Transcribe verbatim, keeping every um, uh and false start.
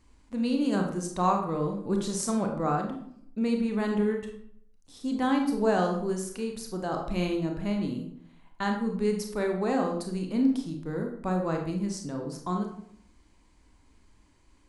The meaning of this doggerel, which is somewhat broad, may be rendered, "He dines well who escapes without paying a penny, and who bids farewell to the innkeeper by wiping his nose on the